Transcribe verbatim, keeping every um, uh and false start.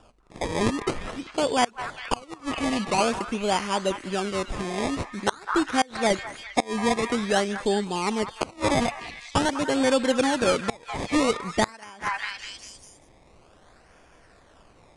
But like, I was kind of jealous of people that had like younger parents, not because like, oh, you have like a young cool mom, like, oh, I have like a little bit of an older, but still badass